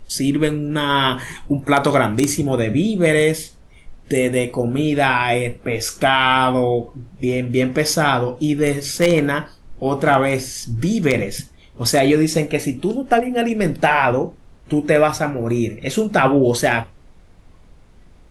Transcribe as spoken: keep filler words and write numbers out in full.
sirven una, un plato grandísimo de víveres, de, de comida, eh, pescado, bien, bien pesado, y de cena, otra vez, víveres. O sea, ellos dicen que si tú no estás bien alimentado, tú te vas a morir. Es un tabú, o sea,